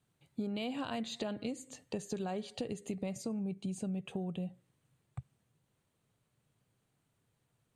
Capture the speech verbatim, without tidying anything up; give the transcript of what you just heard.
Je näher ein Stern ist, desto leichter ist die Messung mit dieser Methode.